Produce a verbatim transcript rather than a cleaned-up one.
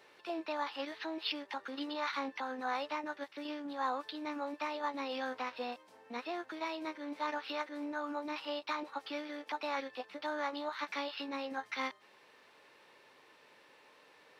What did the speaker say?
時点ではヘルソン州とクリミア半島の間の物流には大きな問題はないようだぜ。なぜウクライナ軍がロシア軍の主な兵站補給ルートである鉄道網を破壊しないのか。